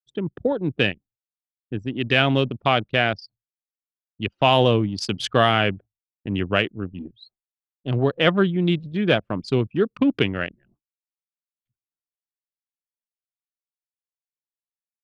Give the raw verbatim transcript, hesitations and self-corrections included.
most important thing is that you download the podcast, you follow, you subscribe, and you write reviews. And wherever you need to do that from. So if you're pooping right now,